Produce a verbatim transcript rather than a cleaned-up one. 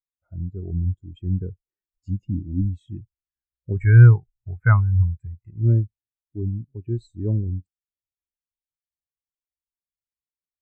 含着我们祖先的集体无意识。我觉得我非常认同这一点，因为文，我觉得使用文